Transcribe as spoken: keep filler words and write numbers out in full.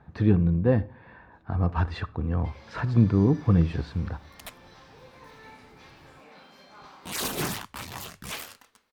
드렸는데 아마 받으셨군요. 사진도 보내주셨습니다.